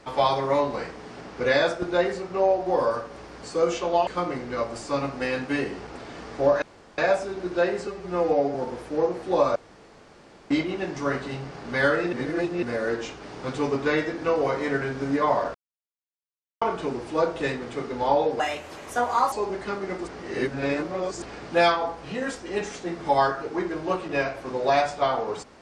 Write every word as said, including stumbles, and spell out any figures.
Father only. But as the days of Noah were, so shall all coming of the Son of Man be. For as in the days of Noah were before the flood, eating and drinking, marrying and entering in marriage, until the day that Noah entered into the ark, until the flood came and took them all away. So also the coming of the man. Now, here's the interesting part that we've been looking at for the last hours.